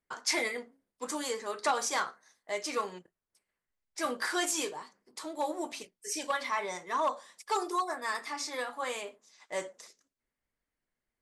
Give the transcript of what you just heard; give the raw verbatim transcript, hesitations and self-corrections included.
啊，趁人不注意的时候照相，呃，这种这种科技吧，通过物品仔细观察人，然后更多的呢，它是会呃